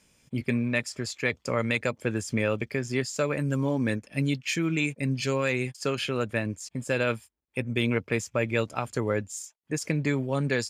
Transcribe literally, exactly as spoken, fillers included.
you can next restrict or make up for this meal because you're so in the moment and you truly enjoy social events instead of it being replaced by guilt afterwards. This can do wonders